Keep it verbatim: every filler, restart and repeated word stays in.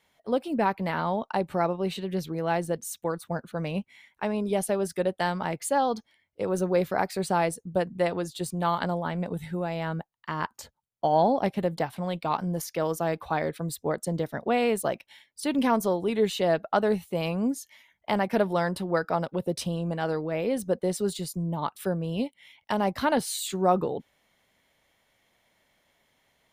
Looking back now, I probably should have just realized that sports weren't for me. I mean, yes, I was good at them. I excelled. It was a way for exercise, but that was just not in alignment with who I am at all. I could have definitely gotten the skills I acquired from sports in different ways, like student council, leadership, other things. And I could have learned to work on it with a team in other ways, but this was just not for me. And I kind of struggled.